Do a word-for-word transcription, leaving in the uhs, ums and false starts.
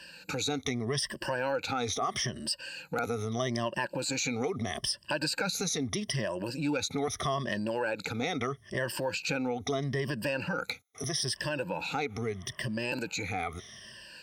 presenting risk-prioritized options rather than laying out acquisition roadmaps. I discussed this in detail with U S Northcom and NORAD commander, Air Force General Glenn David Van Herk. This is kind of a hybrid command that you have.